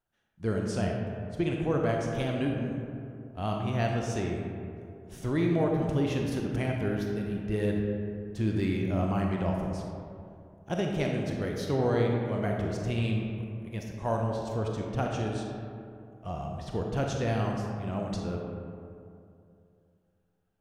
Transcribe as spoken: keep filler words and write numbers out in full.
They're insane. Speaking of quarterbacks, Cam Newton, um, he had, let's see, three more completions to the Panthers than he did to the uh, Miami Dolphins. I think Cam Newton's a great story, going back to his team against the Cardinals, his first two touches. Um, he scored touchdowns. You know, I went to the